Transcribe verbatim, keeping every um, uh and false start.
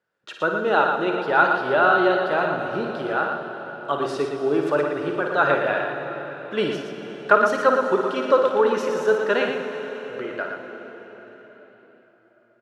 बचपन में आपने क्या किया या क्या नहीं किया, अब इससे कोई फर्क नहीं पड़ता है डैड। प्लीज कम से कम खुद की तो थोड़ी सी इज्जत करें बेटा।